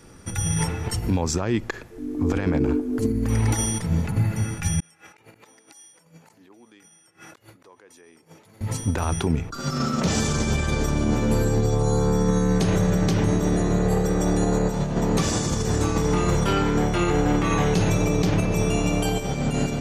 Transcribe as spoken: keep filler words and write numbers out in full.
Mozaik vremena. Ljudi, događaji, datumi.